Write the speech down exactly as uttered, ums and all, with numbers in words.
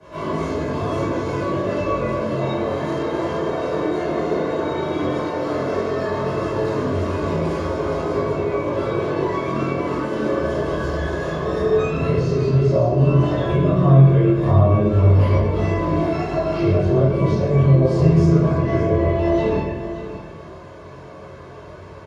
Since the